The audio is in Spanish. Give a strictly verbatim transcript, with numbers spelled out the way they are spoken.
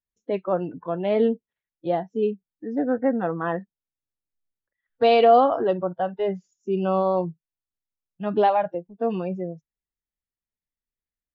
esté con, con él y así. Entonces yo creo que es normal. Pero lo importante es si no, no clavarte, justo como dices,